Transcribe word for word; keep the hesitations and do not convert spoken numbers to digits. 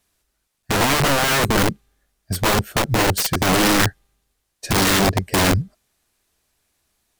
and all the movement as one foot moves through the air to land again.